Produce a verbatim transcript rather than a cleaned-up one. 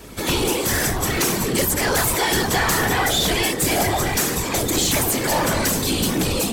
Детская ласка — это наше дело. Это счастье короткий миг.